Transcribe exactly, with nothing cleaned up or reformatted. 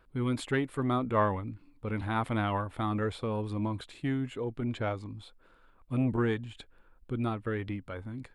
We went straight for Mount Darwin, but in half an hour found ourselves amongst huge open chasms, unbridged, but not very deep, I think.